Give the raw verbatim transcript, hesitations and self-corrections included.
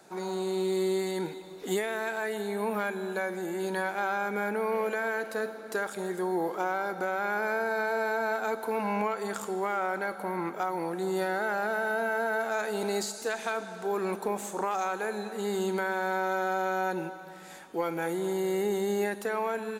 يا أيها الذين آمنوا لا تتخذوا آباءكم وإخوانكم أولياء إن استحبوا الكفر على الإيمان ومن يتول